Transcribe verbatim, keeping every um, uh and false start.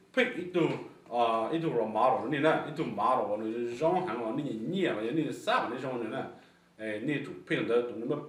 配itu ah itu orang marah ni na itu marah ni orang hang ni ni ni apa ni sama ni orang ni na eh ni tu 配的都那么